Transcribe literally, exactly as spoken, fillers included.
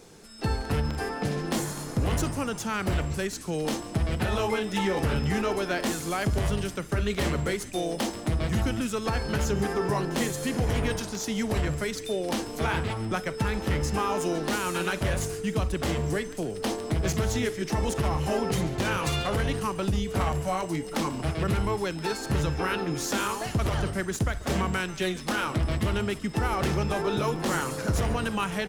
Once upon a time in a place called L O N D O, and you know where that is. Life wasn't just a friendly game of baseball. You could lose a life messing with the wrong kids. People eager just to see you when your face falls flat like a pancake, smiles all round. And I guess you got to be grateful, especially if your troubles can't hold you down. I really can't believe how far we've come. Remember when this was a brand new sound? I got to pay respect to my man James Brown. Gonna make you proud even though below ground. Someone in my head